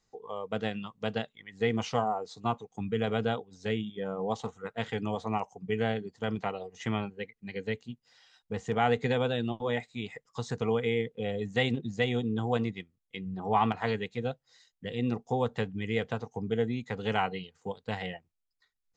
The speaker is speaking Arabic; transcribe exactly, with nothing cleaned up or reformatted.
آه، بدا انه بدا ازاي مشروع صناعه القنبله بدا، وازاي آه، وصل في الاخر ان هو صنع القنبله اللي اترمت على هيروشيما وناجازاكي. بس بعد كده بدا ان هو يحكي قصه اللي هو ايه، آه، ازاي ازاي ان هو ندم ان هو عمل حاجه زي كده، لان القوه التدميريه بتاعت القنبله دي كانت غير عاديه في وقتها يعني.